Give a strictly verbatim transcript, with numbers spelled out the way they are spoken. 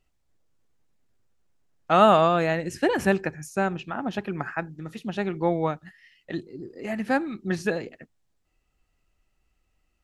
اه اه يعني فرقه سالكه، تحسها مش معاها مشاكل مع حد، مفيش مشاكل جوه ال- ال- يعني فاهم، مش زي